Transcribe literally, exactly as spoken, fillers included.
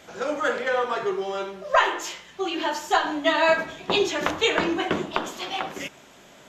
Over here, my good woman. Right! Will you have some nerve interfering with the exhibits?